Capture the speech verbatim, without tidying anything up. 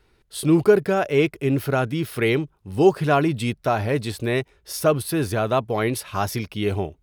Snooker کا ایک انفرادی فریم وہ کھلاڑی جیتتا ہے جس نے سب سے زیادہ پوائنٹس حاصل کیے ہوں۔